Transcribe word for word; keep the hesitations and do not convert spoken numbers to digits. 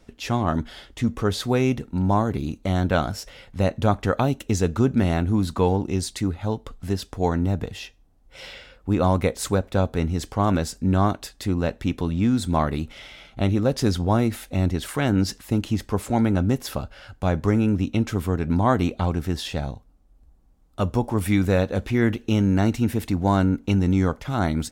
charm to persuade Marty and us that Doctor Ike is a good man whose goal is to help this poor Nebbish. We all get swept up in his promise not to let people use Marty, and he lets his wife and his friends think he's performing a mitzvah by bringing the introverted Marty out of his shell. A book review that appeared in nineteen fifty-one in the New York Times